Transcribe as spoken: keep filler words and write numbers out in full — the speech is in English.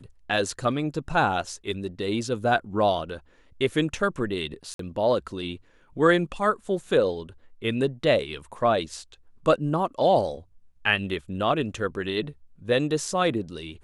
as coming to pass in the days of that rod, if interpreted symbolically, were in part fulfilled in the day of Christ, but not all, and if not interpreted, then decidedly